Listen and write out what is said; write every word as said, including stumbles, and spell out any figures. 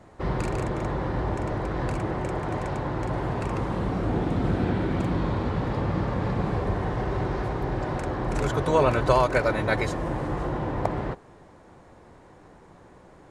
Olisiko tuolla nyt haketa, niin näkis